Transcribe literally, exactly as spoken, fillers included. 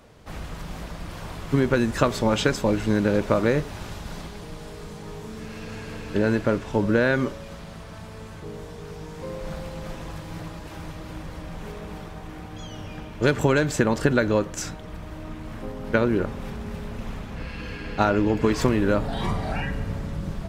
Tous mes paniers de crabes sont H S, faudra que je vienne les réparer. Et là n'est pas le problème. Le vrai problème c'est l'entrée de la grotte. Perdu là. Ah, le gros poisson il est là.